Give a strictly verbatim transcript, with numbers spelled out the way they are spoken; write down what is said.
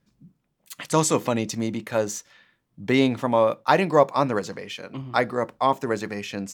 it's also funny to me because being from a, I didn't grow up on the reservation. Mm-hmm. I grew up off the reservations